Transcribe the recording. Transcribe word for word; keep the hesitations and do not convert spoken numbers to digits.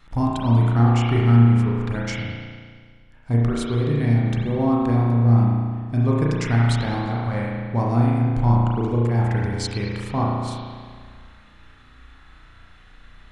Pont only crouched behind me for protection. I persuaded Anne to go on down the run and look at the traps down that way, while I and Pont would look after the escaped fox.